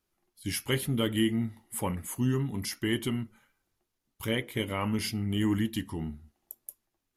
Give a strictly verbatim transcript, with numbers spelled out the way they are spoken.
Sie sprechen dagegen von frühem und spätem präkeramischen Neolithikum.